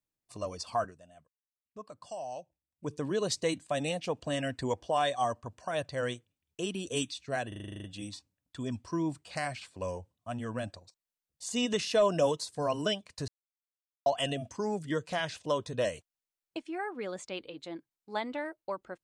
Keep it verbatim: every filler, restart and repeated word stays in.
flow is harder than ever. Book a call with the Real Estate Financial Planner to apply our proprietary eighty-eight strategies to improve cash flow on your rentals. See the show notes for a link to and improve your cash flow today. If you're a real estate agent, lender, or professional,